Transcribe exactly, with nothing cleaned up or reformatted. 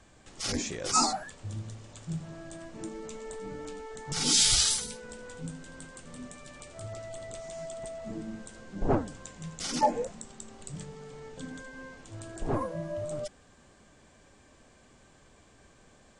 There she is.